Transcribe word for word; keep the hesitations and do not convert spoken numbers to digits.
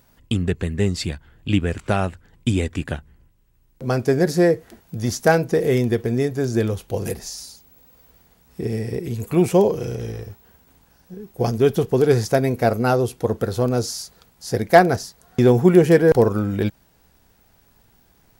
independencia, libertad y ética. Mantenerse distante e independientes de los poderes. Eh, incluso eh, cuando estos poderes están encarnados por personas cercanas. Y don Julio Scherer, por el